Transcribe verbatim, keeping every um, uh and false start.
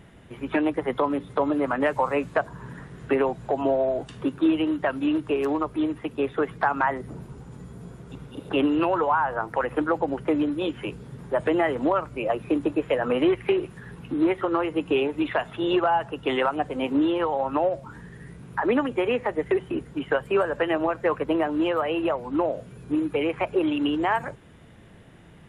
decisiones que se tomen, se tomen de manera correcta, pero como que quieren también que uno piense que eso está mal y, y que no lo hagan. Por ejemplo, como usted bien dice, la pena de muerte, hay gente que se la merece y eso no es de que es disuasiva, que, que le van a tener miedo o no. A mí no me interesa que sea disuasiva la pena de muerte o que tengan miedo a ella o no. Me interesa eliminar